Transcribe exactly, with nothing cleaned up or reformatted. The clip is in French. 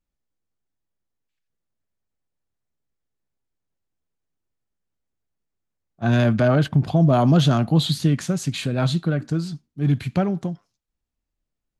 Euh, bah ouais, je comprends. Bah, alors moi, j'ai un gros souci avec ça, c'est que je suis allergique au lactose, mais depuis pas longtemps.